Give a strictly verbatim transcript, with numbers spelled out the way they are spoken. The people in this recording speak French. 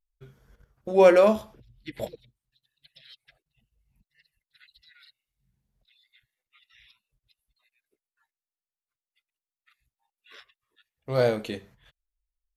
Ou alors, il prend... Ouais, ok.